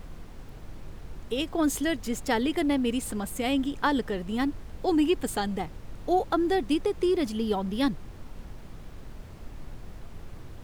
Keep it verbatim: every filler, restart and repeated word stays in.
एह् कौंसलर जिस चाल्ली कन्नै मेरी समस्याएं गी हल करदियां न, ओह् मिगी पसंद ऐ। ओह् हमदर्दी ते धीरज लेई औंदियां न।